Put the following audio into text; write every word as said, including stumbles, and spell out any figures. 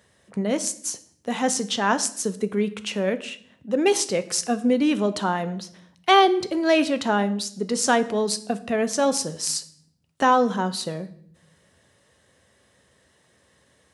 Humanists, the hesychasts of the Greek Church, the mystics of medieval times, and, in later times, the disciples of Paracelsus. Thalhauser.